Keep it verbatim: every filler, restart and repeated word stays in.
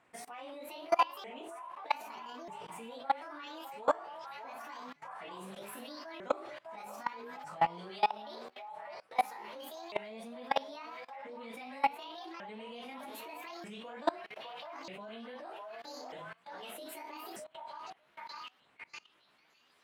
Minus into x is plus five. X is equal to minus four plus five. That is x is equal to plus one. Value we are getting plus one. When you simplify here, two will send to that side. Multiplication six plus five is equal to four into two. Okay, six plus six.